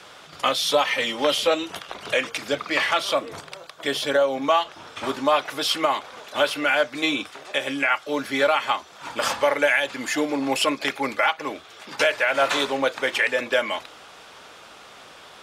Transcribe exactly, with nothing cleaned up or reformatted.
الصحي وصل الكذب حصل كسرة وما ودماغك في السما. اسمع ابني اهل العقول في راحه الخبر لا عاد مشوم المصنط يكون بعقله بات على غيظ وما تباتش على ندامه.